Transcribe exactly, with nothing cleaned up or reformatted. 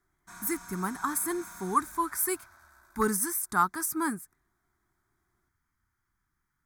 زِ تِمن آسن فورڈ فوکسٕکۍ پُرزٕ سٹاکس منٛز۔